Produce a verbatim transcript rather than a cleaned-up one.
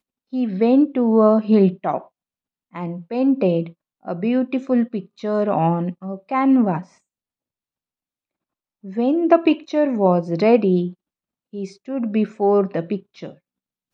He went to a hilltop and painted a beautiful picture on a canvas. When the picture was ready, he stood before the picture.